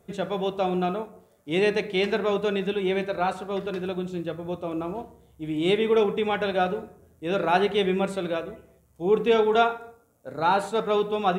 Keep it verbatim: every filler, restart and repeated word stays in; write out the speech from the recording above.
చెప్పబోతా ఉన్నాను. ఏదైతే కేంద్ర ప్రభుత్వ నిధులు, ఏవైతే రాష్ట్ర ప్రభుత్వ నిధుల గురించి నేను చెప్పబోతా ఉన్నామో ఇవి ఏవి కూడా ఉట్టి మాటలు కాదు, ఏదో రాజకీయ విమర్శలు కాదు. పూర్తిగా కూడా రాష్ట్ర ప్రభుత్వం